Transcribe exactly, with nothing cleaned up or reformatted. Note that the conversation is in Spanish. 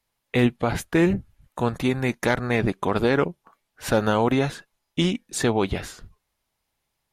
El pastel contiene carne de cordero, zanahorias y cebollas.